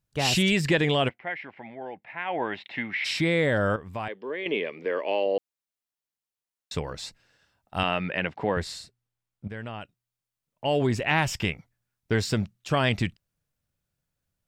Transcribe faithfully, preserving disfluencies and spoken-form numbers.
guest. She's getting a lot of pressure from world powers to share vibranium. They're all source. Um, and, of course, they're not always asking. There's some trying to